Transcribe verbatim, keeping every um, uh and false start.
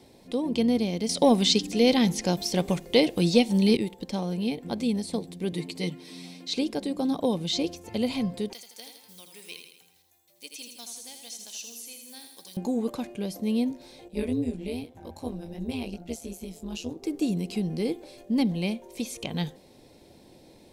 genereres oversiktlige regnskapsrapporter og jevnlige utbetalinger av dine solgte produkter, slik at du kan ha oversikt eller hente ut dette når du vil. De tilpassede presentasjonssidene og den gode kartløsningen gjør det mulig å komme med meget presis informasjon til dine kunder, nemlig fiskerne.